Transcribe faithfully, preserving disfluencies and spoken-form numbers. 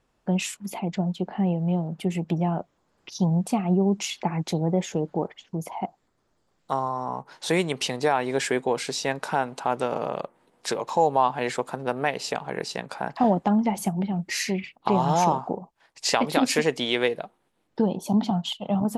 跟蔬菜庄去看有没有就是比较平价、优质、打折的水果蔬菜。哦，所以你评价一个水果是先看它的折扣吗？还是说看它的卖相？还是先看看我当下想不想吃这样水啊，果。哎，想不想吃是第一位的？对，想不想吃，然后再